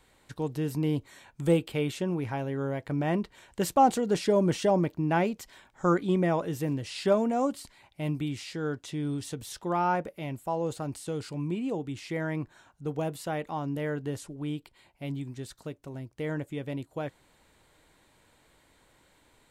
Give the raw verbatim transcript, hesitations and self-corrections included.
Disney Vacation. We highly recommend. The sponsor of the show, Michelle McKnight, her email is in the show notes, and be sure to subscribe and follow us on social media. We'll be sharing the website on there this week, and you can just click the link there. And if you have any questions,